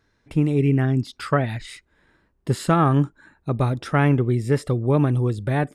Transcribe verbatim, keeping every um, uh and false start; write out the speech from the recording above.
nineteen eighty-nine's Trash, the song about trying to resist a woman who is bad